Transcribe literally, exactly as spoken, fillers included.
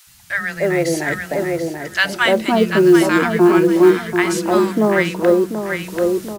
A really, a really nice, nice, a really nice. That's my opinion. That's my opinion. I smell great, great, great.